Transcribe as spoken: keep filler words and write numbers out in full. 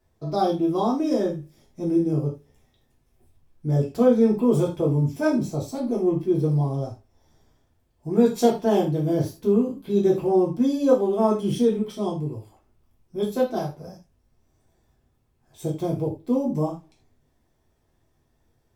Da du vanlige minner meltoidem closetovum fem sa sagavul più de mala. On met s'attende vestu qui de compire au Grand-Duché de Luxembourg. Met s'attende. Septembre octobre